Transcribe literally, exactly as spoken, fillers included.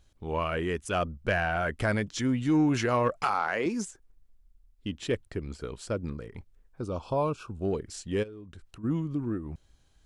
Why, it's a bear. Cannot you use your eyes?" He checked himself suddenly, as a harsh voice yelled through the room.